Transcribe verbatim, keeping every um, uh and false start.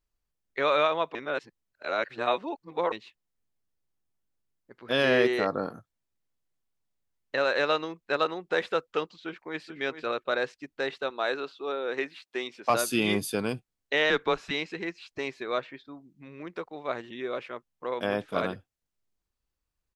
Eu, eu é uma prima, assim, ela que levava o no borrante. É É, porque cara. ela, ela não, ela não testa tanto os seus conhecimentos, ela parece que testa mais a sua resistência, sabe? E Paciência, né? é paciência e resistência. Eu acho isso muita covardia, eu acho uma prova É, muito falha. cara.